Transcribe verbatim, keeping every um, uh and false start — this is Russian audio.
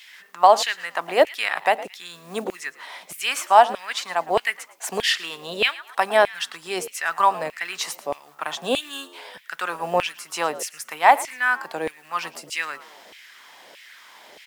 Волшебные таблетки, опять-таки, не будет. Здесь важно очень работать с мышлением. Понятно, что есть огромное количество упражнений, которые вы можете делать самостоятельно, которые вы можете делать